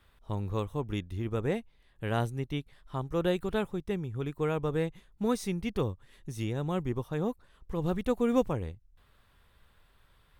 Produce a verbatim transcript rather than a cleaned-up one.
সংঘৰ্ষ বৃদ্ধিৰ বাবে ৰাজনীতিক সাম্প্ৰদায়িকতাৰ সৈতে মিহলি কৰাৰ বাবে মই চিন্তিত যিয়ে আমাৰ ব্যৱসায়ক প্ৰভাৱিত কৰিব পাৰে।